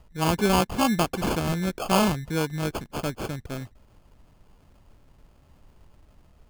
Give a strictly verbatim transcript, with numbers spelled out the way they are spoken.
Roger, I'll come back to Charlotte Farm, the automotive trade center.